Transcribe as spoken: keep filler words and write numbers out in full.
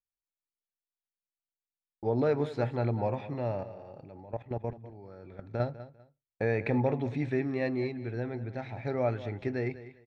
والله بص، احنا لما رحنا لما رحنا برضو الغردقة، آه، كان برضو في فهمني يعني ايه البرنامج بتاعها حلو، علشان كده ايه